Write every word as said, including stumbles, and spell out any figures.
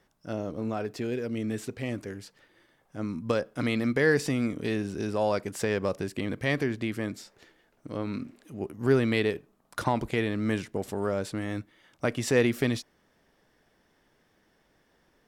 uh, and allotted to it. I mean, it's the Panthers. Um, but, I mean, embarrassing is, is all I could say about this game. The Panthers' defense um, w- really made it complicated and miserable for Russ, man. Like you said, he finished